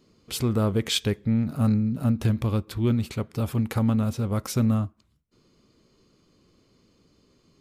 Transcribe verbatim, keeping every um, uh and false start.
da wegstecken an, an Temperaturen. Ich glaube, davon kann man als Erwachsener